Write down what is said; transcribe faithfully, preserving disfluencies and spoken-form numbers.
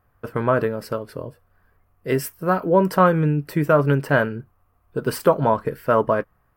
worth reminding ourselves of is that one time in two thousand ten that the stock market fell by